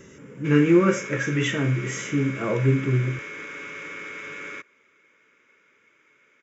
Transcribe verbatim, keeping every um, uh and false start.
The newest exhibition I've seen I've been to